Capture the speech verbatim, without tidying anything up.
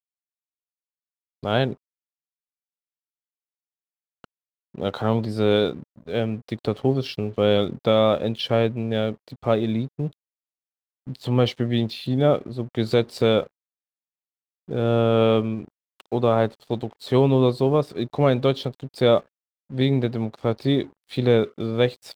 Nein. Ja, keine Ahnung, diese, ähm, diktatorischen, weil da entscheiden ja die paar Eliten, zum Beispiel wie in China, so Gesetze, ähm, oder halt Produktion oder so was. Äh, guck mal, in Deutschland gibt's ja wegen der Demokratie viele